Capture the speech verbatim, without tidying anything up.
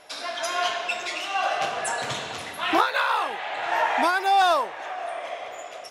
¡Mano! ¡Mano!